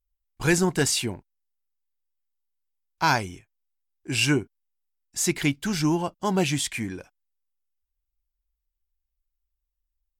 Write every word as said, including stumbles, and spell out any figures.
Présentation. I, je, s'écrit toujours en majuscule.